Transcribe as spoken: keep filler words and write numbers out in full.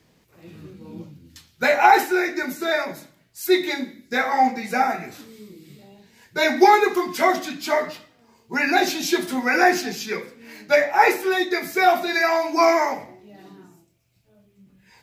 They isolate themselves, seeking their own desires. They wander from church to church, relationship to relationship. They isolate themselves in their own world.